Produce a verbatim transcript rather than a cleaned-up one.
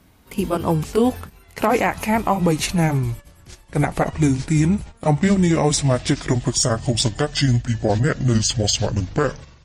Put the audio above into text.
thì bọn ông tuốc khói ạ khát o bảy nămขณะปะเพลิงเตียนอำเปียวนี้เอาสมาชิกกรมปรึกษาของสังกัดจีนปีบอลเนี่ยในสมอสมาหนึ่งแปะ